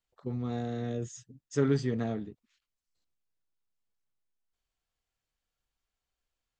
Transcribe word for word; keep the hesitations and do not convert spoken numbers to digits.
poco más solucionable.